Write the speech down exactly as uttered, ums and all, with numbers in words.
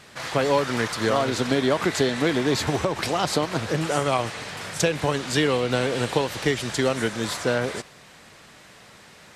Quite ordinary, to be honest. Oh, there's a mediocrity in really. These are world class, aren't they? In, uh, well, ten point oh in a, in a qualification two hundred is. Uh,